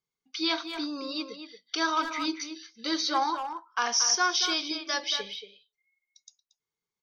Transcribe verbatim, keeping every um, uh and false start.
Pierre Pinide, quarante-huit, deux cents à Saint-Chély-d'Apcher